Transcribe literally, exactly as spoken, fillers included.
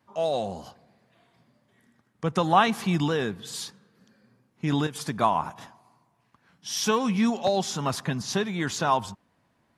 all. But the life he lives, he lives to God. So you also must consider yourselves